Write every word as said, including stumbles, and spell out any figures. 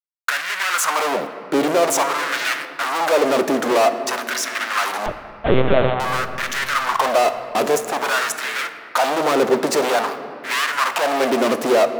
കല്ലുമാല സമരവും പെരുന്നാൾ സമരവും അയ്യങ്കാലം നടത്തിയിട്ടുള്ള ചരിത്ര സമരങ്ങളായിരുന്നു. അയ്യങ്കാലം പ്രചോദനം ഉൾക്കൊണ്ട അധസ്ഥിതരായ സ്ത്രീകൾ കല്ലുമാല പൊട്ടിച്ചെറിയാനും വേര് മറയ്ക്കാനും വേണ്ടി നടത്തിയ